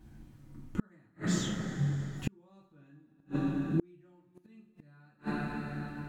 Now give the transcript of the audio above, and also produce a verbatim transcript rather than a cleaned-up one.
Perhaps too often we don't think that